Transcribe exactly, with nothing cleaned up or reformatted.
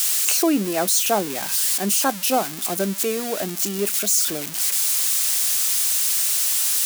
llwyni Awstralia yn lladron oedd yn byw yn dir ffrysglwyn.